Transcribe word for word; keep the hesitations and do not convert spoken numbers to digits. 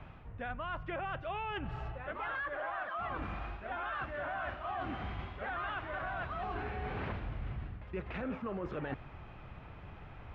Der Mars gehört uns! Der Mars gehört uns! Der Mars gehört uns! Der Mars gehört uns! Wir kämpfen um unsere Menschen.